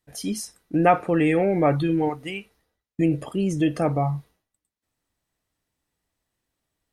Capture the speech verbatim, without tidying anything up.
Napoléon m'a demandé une prise de tabac.